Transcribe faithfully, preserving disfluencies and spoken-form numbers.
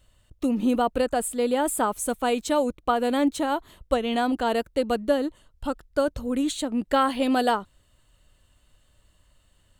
तुम्ही वापरत असलेल्या साफसफाईच्या उत्पादनांच्या परिणामकारकतेबद्दल फक्त थोडी शंका आहे मला.